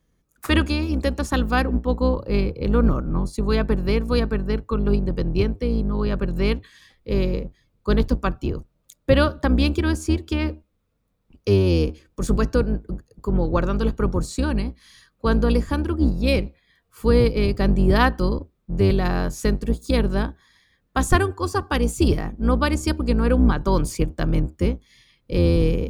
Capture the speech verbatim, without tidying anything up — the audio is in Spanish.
pero que intenta salvar un poco eh, el honor, ¿no? Si voy a perder, voy a perder con los independientes y no voy a perder eh, con estos partidos. Pero también quiero decir que, eh, por supuesto, como guardando las proporciones, cuando Alejandro Guillier fue eh, candidato de la centroizquierda, pasaron cosas parecidas. No parecía porque no era un matón, ciertamente, Eh,